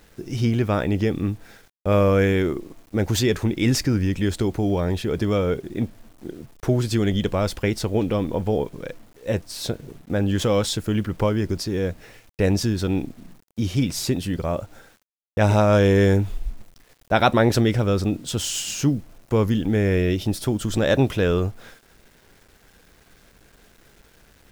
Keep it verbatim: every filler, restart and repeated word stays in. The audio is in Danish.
hele vejen igennem. Og øh, man kunne se, at hun elskede virkelig at stå på orange, og det var en positiv energi, der bare spredte sig rundt om, og hvor at man jo så også selvfølgelig blev påvirket til at danse sådan i helt sindssyg grad. Jeg har... Øh, der er ret mange, som ikke har været sådan, så super vild med hendes to tusind atten-plade.